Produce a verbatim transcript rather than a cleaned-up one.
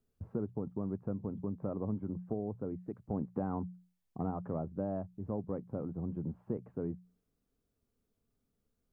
service points one, return points one, total of one hundred and four, so he's six points down on Alcaraz there. His whole break total is one hundred and six, so he's